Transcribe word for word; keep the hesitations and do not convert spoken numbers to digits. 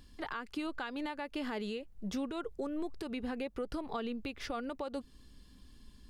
Akio কামিনাগাকে হারিয়ে জুডোর উন্মুক্ত বিভাগে প্রথম অলিম্পিক স্বর্ণপদক